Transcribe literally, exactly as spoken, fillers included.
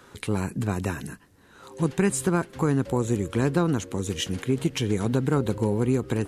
tla dva dana. Od predstava koje je na pozorju gledao, naš pozorišni kritičar je odabrao da govori o predstavu